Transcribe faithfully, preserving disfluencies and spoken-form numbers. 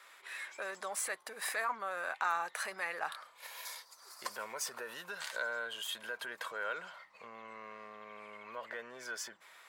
euh, dans cette ferme à Trémel? Eh bien, moi, c'est David. Euh, je suis de l'atelier Treuel. On organise ces